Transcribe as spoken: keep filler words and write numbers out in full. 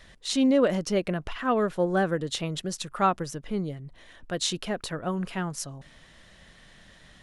She knew it had taken a powerful lever to change Mister Cropper's opinion, but she kept her own counsel.